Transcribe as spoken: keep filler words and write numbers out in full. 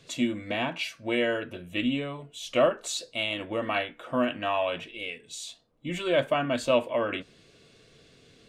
to match where the video starts and where my current knowledge is. Usually I find myself already